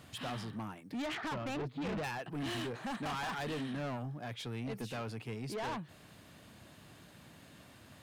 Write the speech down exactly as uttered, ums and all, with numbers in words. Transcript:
spouse's mind. Yeah, so thank you. Do that when you can do it. No, I, I didn't know, actually, it's that that was the case. Yeah. But